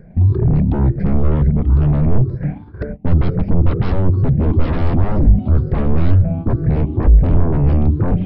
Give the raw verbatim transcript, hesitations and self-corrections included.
Pada kesempatan kedua